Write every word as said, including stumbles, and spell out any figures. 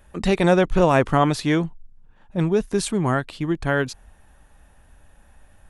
Take another pill, I promise you." And with this remark he retired.